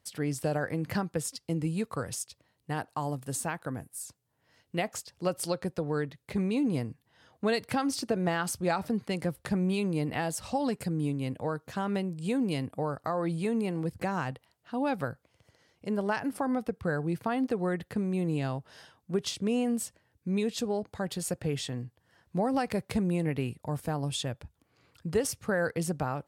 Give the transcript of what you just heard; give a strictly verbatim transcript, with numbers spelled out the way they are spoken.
mysteries that are encompassed in the Eucharist, not all of the sacraments. Next, let's look at the word communion. When it comes to the Mass, we often think of communion as Holy Communion or common union or our union with God. However, in the Latin form of the prayer, we find the word communio, which means mutual participation, more like a community or fellowship. This prayer is about